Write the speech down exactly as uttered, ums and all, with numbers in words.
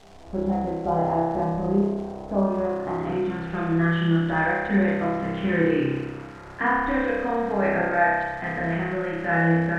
protected by Afghan police, soldiers and agents from the National Directorate of Security. After the convoy arrived at a heavily guarded